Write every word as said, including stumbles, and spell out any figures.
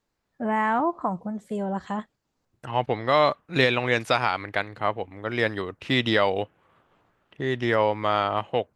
แล้วของคุณฟิลล่ะคะอ๋อผมก็เรียนโรงเรียนสหเหมือนกันครับผมก็เรียนอยู่ที่เดียวที่เดียวมาหก